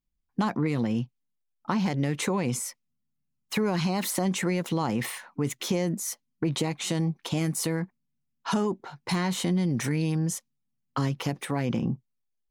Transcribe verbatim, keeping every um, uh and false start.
Not really. I had no choice. Through a half-century of life, with kids, rejection, cancer, hope, passion, and dreams, I kept writing.